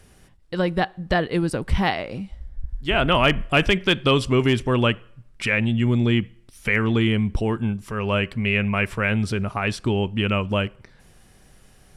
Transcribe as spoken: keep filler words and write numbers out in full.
like that that it was okay. Yeah, no, I I think that those movies were like genuinely fairly important for like me and my friends in high school, you know, like